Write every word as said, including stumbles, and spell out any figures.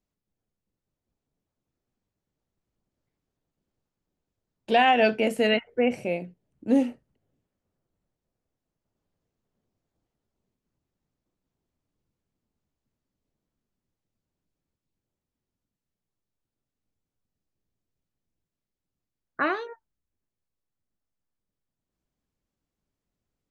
Claro, que se despeje. Ah,